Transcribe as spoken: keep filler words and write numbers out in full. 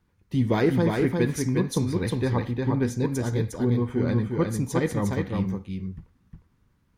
Die Wi-Fi-Frequenzen-Nutzungsrechte hat die Bundesnetzagentur nur für einen kurzen Zeitraum vergeben.